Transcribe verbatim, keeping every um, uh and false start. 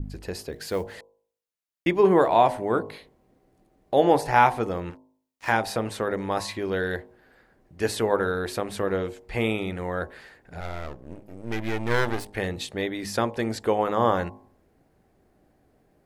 statistics. So people who are off work, almost half of them have some sort of muscular disorder or some sort of pain, or uh, maybe a nerve is pinched, maybe something's going on.